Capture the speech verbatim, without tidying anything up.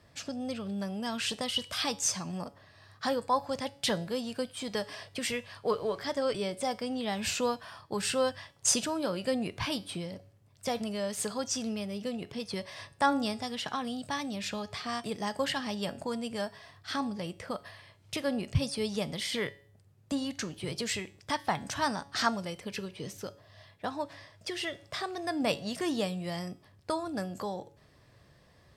出的那种能量实在是太强了。还有包括他整个一个剧的，就是我我开头也在跟依然说，我说其中有一个女配角，在那个死后记里面的一个女配角，当年大概是二零一八年的时候，她也来过上海演过那个哈姆雷特，这个女配角演的是第一主角，就是她反串了哈姆雷特这个角色，然后就是他们的每一个演员都能够